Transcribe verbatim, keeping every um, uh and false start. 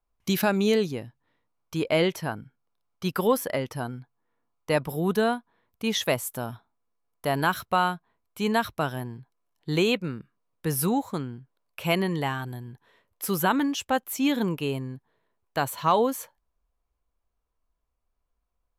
Die Familie, die Eltern, die Großeltern, der Bruder, die Schwester, der Nachbar, die Nachbarin, leben, besuchen, kennenlernen, zusammen spazieren gehen, das Haus,